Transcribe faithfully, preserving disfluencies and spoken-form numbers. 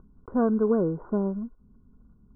turned away, saying,